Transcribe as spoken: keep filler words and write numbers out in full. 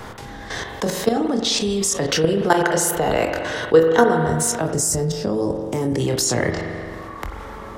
The film achieves a dreamlike aesthetic with elements of the sensual and the absurd.